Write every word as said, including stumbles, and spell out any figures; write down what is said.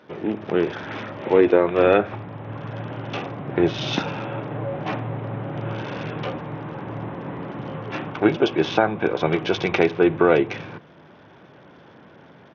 way, way down there is, I think it's supposed to be a sandpit or something, just in case they break.